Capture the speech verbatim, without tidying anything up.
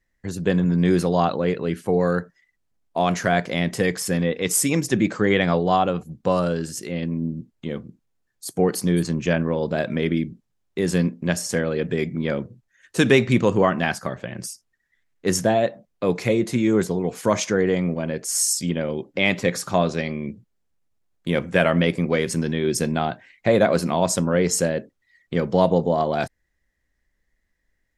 has been in the news a lot lately for on-track antics, and it, it seems to be creating a lot of buzz in, you know, sports news in general that maybe isn't necessarily a big, you know, to big people who aren't NASCAR fans. Is that okay to you? Or is it a little frustrating when it's, you know, antics causing, you know, that are making waves in the news and not, hey, that was an awesome race at, you know, blah, blah, blah last.